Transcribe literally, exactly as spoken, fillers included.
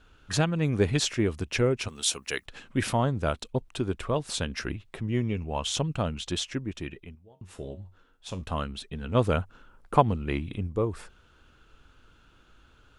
Examining the history of the Church on the subject, we find that up to the twelfth century, communion was sometimes distributed in one form, sometimes in another, commonly in both.